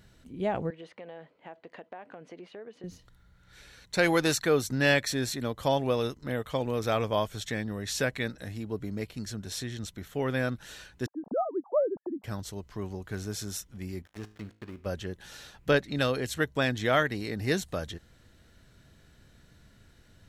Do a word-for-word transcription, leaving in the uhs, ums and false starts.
yeah, we're just going to have to cut back on city services. Tell you where this goes next is, you know, Caldwell, Mayor Caldwell is out of office January second. He will be making some decisions before then. The council approval because this is the existing city budget. But, you know, it's Rick Blangiardi in his budget